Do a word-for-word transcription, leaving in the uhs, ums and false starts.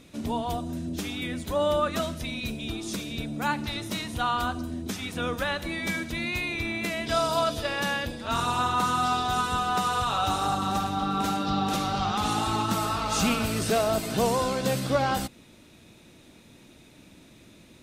War. She is royalty, she practices art, she's a refugee in Autumn She's a pornographic